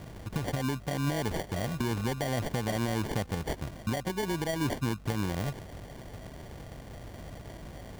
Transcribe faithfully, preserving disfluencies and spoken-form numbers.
Questa lupa morska jest wybalansowana i stateczna. Dlatego wybraliśmy ten las.